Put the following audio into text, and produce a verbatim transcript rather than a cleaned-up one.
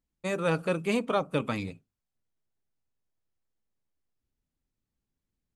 में रह करके ही प्राप्त कर पाएंगे।